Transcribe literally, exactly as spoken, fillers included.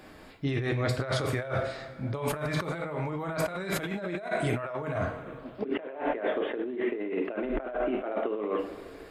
y de nuestra sociedad. Don Francisco Cerro, muy buenas tardes, feliz Navidad y enhorabuena. Muchas gracias, José Luis, eh, también para ti y para todos los